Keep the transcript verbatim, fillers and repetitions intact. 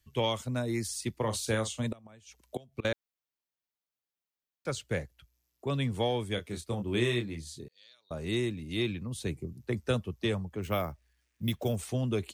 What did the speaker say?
torna esse processo ainda mais complexo. Aspecto. Quando envolve a questão do eles, ela, ele, ele, não sei, tem tanto termo que eu já me confundo aqui.